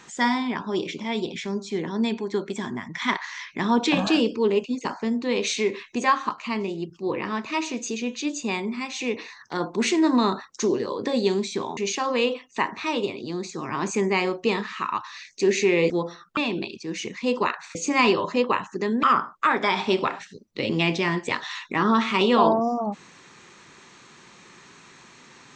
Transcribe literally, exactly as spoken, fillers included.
三，然后也是它的衍生剧，然后那部就比较难看。然后这这一部《雷霆小分队》是比较好看的一部，然后它是其实之前它是呃不是那么主流的英雄，是稍微反派一点的英雄，然后现在又变好，就是我妹妹就是黑寡妇，现在有黑寡妇的二二代黑寡妇，对，应该这样讲，然后还有。哦